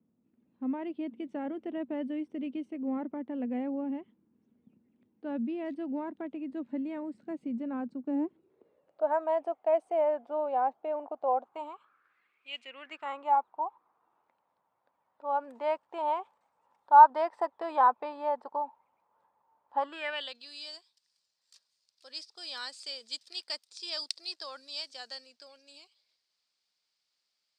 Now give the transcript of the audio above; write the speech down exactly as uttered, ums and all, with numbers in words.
हमारे खेत के चारों तरफ है जो इस तरीके से ग्वारपाठा लगाया हुआ है। तो अभी है जो ग्वारपाठे की जो फलियाँ उसका सीजन आ चुका है। तो हम है जो कैसे है जो यहाँ पे उनको तोड़ते हैं ये ज़रूर दिखाएंगे आपको। तो हम देखते हैं। तो आप देख सकते हो यहाँ पे ये जो फली है वह लगी हुई है और इसको यहाँ से जितनी कच्ची है उतनी तोड़नी है, ज़्यादा नहीं तोड़नी है।